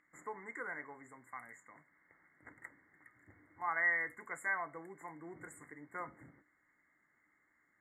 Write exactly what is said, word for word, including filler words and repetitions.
Stop nikada ne go vizam това нещо. Мале, тук сега да лутвам до утре сутринта.